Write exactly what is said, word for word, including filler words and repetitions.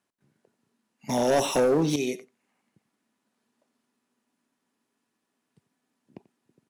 我好熱